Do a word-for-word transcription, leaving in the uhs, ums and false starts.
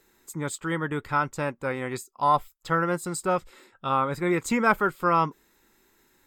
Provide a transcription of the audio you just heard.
you know, stream or do content, uh, you know, just off tournaments and stuff. Um, it's going to be a team effort from